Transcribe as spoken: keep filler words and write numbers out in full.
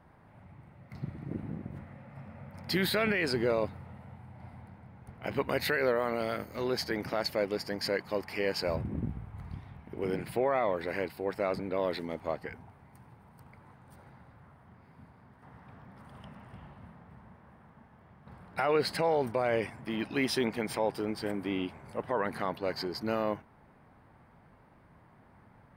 Two Sundays ago, I put my trailer on a, a listing, classified listing site called K S L. Within four hours, I had four thousand dollars in my pocket. I was told by the leasing consultants and the apartment complexes, no,